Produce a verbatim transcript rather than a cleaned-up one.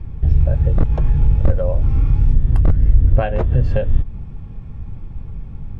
Però parece ser